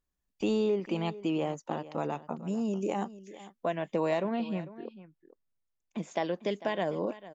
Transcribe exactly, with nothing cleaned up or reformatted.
infantil, tiene actividades para toda la familia. Bueno, te voy a dar un ejemplo. Está el Hotel Parador,